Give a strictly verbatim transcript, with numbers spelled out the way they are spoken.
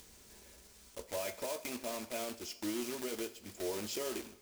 Apply caulking compound to screws or rivets before inserting.